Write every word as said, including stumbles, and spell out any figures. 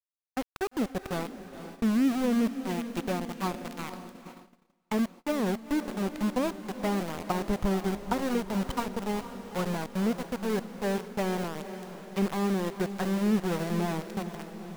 At second approach, the usual mysteries began to haunt the house. And so, Putin convinced the family by proposing utterly impossible or magnificently absurd ceremonies in honor of this unusually merry company.